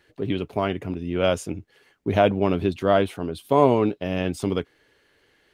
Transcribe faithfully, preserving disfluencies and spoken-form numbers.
but he was applying to come to the U S, and we had one of his drives from his phone, and some of the